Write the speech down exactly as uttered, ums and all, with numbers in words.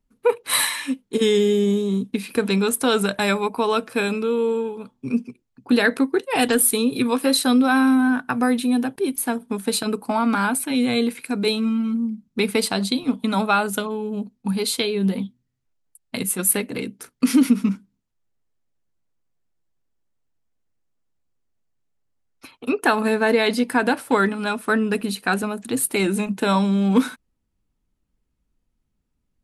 E, e fica bem gostosa. Aí eu vou colocando colher por colher, assim, e vou fechando a, a bordinha da pizza. Vou fechando com a massa e aí ele fica bem, bem fechadinho e não vaza o, o recheio daí. Esse é o segredo. Então, vai variar de cada forno, né? O forno daqui de casa é uma tristeza. Então,